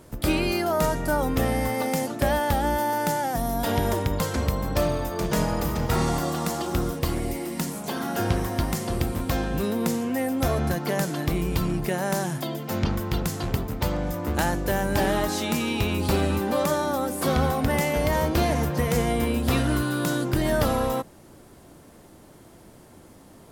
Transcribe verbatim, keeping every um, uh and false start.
気を止めた胸の高鳴りが新しい日を染め上げてゆくよ。